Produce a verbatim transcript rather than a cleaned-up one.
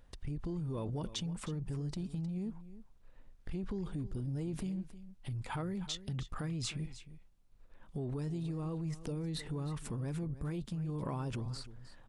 people who are watching for ability in you, people who believe in, encourage and praise you, or whether you are with those who are forever breaking your idols,